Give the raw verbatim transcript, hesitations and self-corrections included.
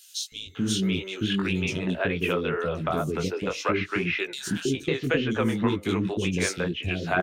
me two screaming at each other about the, the, the frustration, especially coming from a beautiful weekend that you just had.